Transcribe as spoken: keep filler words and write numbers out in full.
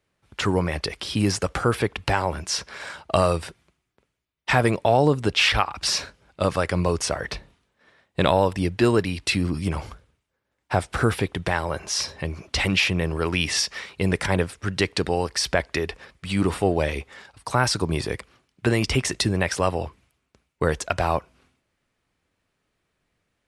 to romantic. He is the perfect balance of having all of the chops of like a Mozart and all of the ability to, you know, have perfect balance and tension and release in the kind of predictable, expected, beautiful way of classical music. But then he takes it to the next level where it's about